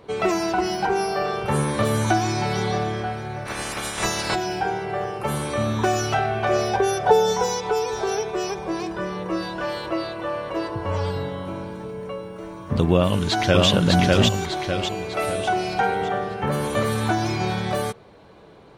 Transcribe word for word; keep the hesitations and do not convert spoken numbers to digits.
The world is closer than you think.